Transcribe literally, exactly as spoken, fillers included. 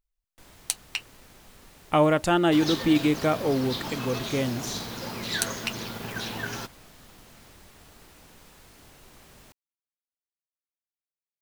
Aora Tana yudo pige ka owuok e god Kenya.